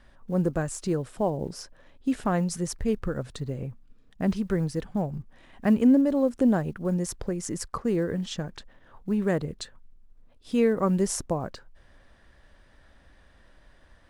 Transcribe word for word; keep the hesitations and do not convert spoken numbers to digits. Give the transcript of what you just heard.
When the Bastille falls, he finds this paper of today, and he brings it home. And in the middle of the night, when this place is clear and shut, we read it. Here on this spot,